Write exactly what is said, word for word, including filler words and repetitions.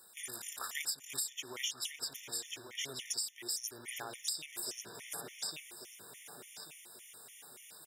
situations, situations,